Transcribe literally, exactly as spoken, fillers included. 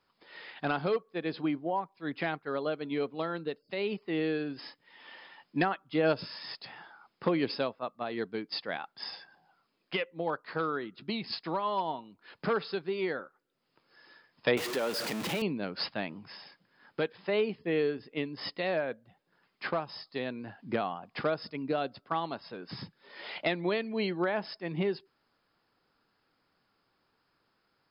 And I hope that as we walk through chapter eleven, you have learned that faith is not just pull yourself up by your bootstraps. Get more courage. Be strong. Persevere. Faith does contain those things. But faith is instead trust in God. Trust in God's promises. And when we rest in His